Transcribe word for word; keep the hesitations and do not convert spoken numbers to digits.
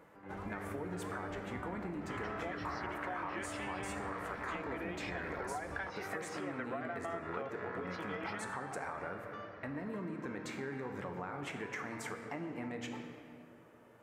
Now for this project, you're going to need to go to your power supply store for a couple of materials. The first thing you'll need is the wood that we'll be making postcards out of, and then you'll need the material that allows you to transfer any image